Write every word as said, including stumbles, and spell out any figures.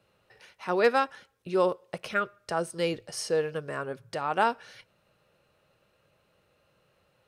However, your account does need a certain amount of data.